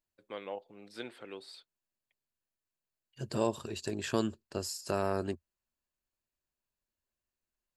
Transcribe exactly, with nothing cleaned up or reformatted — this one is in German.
hat man auch einen Sinnverlust. Ja, doch, ich denke schon, dass da eine,